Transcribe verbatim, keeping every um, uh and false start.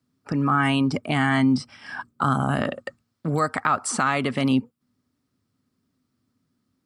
open mind and uh, work outside of any